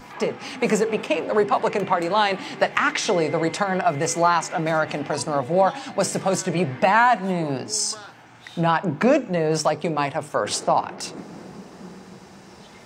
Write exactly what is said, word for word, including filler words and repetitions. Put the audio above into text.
because it became the Republican Party line that actually the return of this last American prisoner of war was supposed to be bad news, not good news like you might have first thought.